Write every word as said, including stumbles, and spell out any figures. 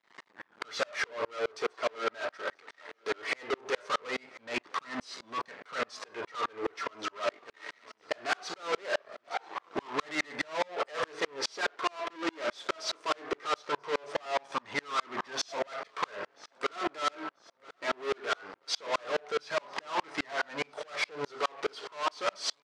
perceptual and relative colorimetric. They're handled differently, make prints, look at prints to determine which one's right. And that's about it. We're ready to go. Everything is set properly. I've specified the custom profile. From here, I would just select print. But I'm done, and we're done. So I hope this helped out. If you have any questions about this process,